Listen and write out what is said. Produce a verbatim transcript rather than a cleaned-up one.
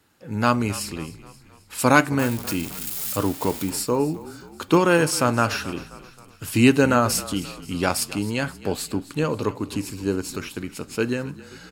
na mysli fragmenty rukopisov, ktoré sa našli v jedenástich jaskyniach postupne od roku tisícdeväťstoštyridsaťsedem